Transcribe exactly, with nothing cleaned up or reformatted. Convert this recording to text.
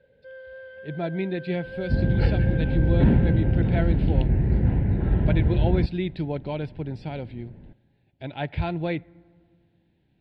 It might mean that you have first to do something that you weren't maybe preparing for, but it will always lead to what God has put inside of you. And I can't wait